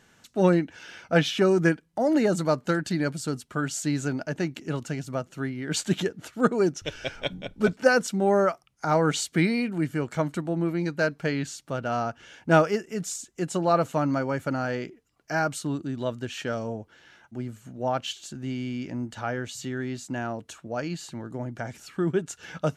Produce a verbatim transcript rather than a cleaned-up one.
point, a show that only has about thirteen episodes per season. I think it'll take us about three years to get through it, but that's more our speed. We feel comfortable moving at that pace, but uh, no, it, it's, it's a lot of fun. My wife and I absolutely love the show. We've watched the entire series now twice, and we're going back through it a